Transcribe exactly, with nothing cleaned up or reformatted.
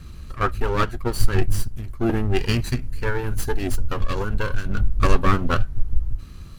archaeological sites, including the ancient Carian cities of Alinda and Alabanda.